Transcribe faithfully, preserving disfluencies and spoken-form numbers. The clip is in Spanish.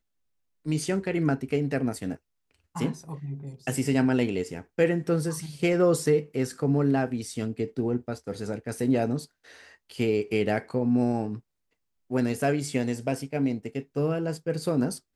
Misión Carismática Internacional, Ah, ¿sí? s- ok, ok, Así sí. se llama la iglesia. Pero entonces Ok. G doce es como la visión que tuvo el pastor César Castellanos, que era como, bueno, esa visión es básicamente que todas las personas